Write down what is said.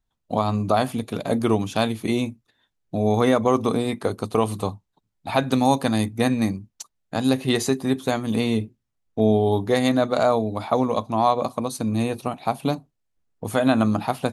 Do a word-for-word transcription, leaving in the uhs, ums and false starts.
وهنضاعف لك الاجر ومش عارف ايه. وهي برضو ايه ك- كانت رافضه، لحد ما هو كان هيتجنن. قال لك هي الست دي بتعمل ايه؟ وجا هنا بقى وحاولوا اقنعوها بقى خلاص ان هي تروح الحفله. وفعلا لما الحفله